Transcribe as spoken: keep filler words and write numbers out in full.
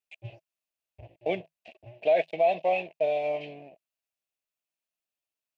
Und gleich zum Anfang, ähm